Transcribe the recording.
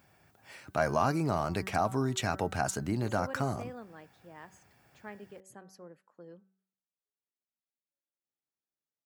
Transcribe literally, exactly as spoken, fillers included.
By logging on to calvary chapel pasadena dot com. So what's Salem like, he asked, trying to get some sort of clue.